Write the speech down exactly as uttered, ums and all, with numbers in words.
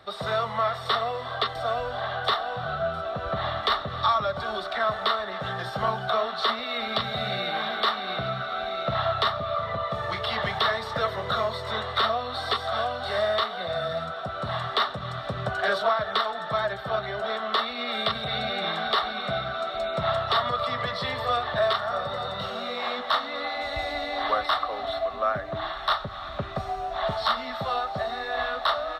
Sell my soul, soul, soul. All I do is count money and smoke O G. We keep it gangsta from coast to coast, coast. Yeah, yeah. That's why nobody fucking with me. I'ma keep it G forever. Keep it West Coast for life. G forever.